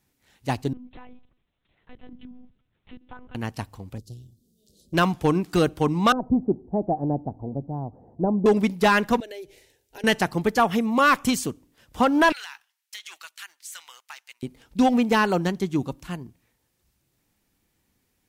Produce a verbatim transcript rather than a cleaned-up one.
อยากจะอาณาจักรของพระเจ้านำผลเกิดผลมากที่สุดให้กับอาณาจักรของพระเจ้านำดวงวิญญาณเข้ามาในอาณาจักรของพระเจ้าให้มากที่สุดเพราะนั่นแหละจะอยู่กับท่านเสมอไปเป็นนิจดวงวิญญาณเหล่านั้นจะอยู่กับท่าน